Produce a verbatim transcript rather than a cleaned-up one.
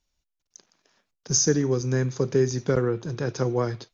The city was named for Daisy Barrett and Etta White.